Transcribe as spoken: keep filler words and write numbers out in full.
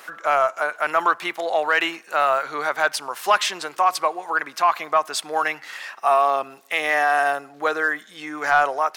Uh, a, a number of people already uh, who have had some reflections and thoughts about what we're going to be talking about this morning. Um, and whether you had a lot